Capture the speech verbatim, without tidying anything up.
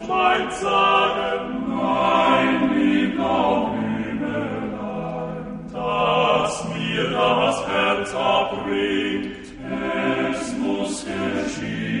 Mein Sagen, mein Lieb auf Himmellein, dass mir das Herz abbringt, es muss geschehen.